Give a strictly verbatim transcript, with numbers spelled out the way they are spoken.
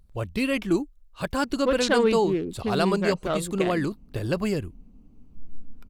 వడ్డీ రేట్లు హఠాత్తుగా పెరగడంతో చాలా మంది అప్పు తీసుకున్నవాళ్ళు తెల్లబోయారు.